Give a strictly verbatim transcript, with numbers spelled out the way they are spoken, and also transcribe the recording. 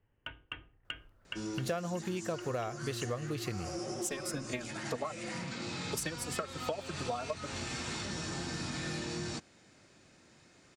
जानहवी कापुरा बेसेबां बैसोनि? Samson and Delilah. Well, Samson starts to fall for Delilah.